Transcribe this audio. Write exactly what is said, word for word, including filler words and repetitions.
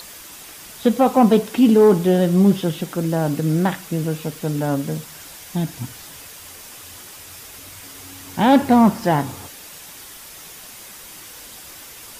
C'est pas combien de kilos de mousse au chocolat, de marque au chocolat, de... Impensable. Impensable.